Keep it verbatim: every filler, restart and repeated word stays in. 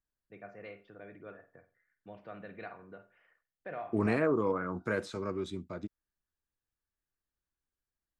dei caserecci, tra virgolette, molto underground. Però Un euro è un prezzo proprio simpatico.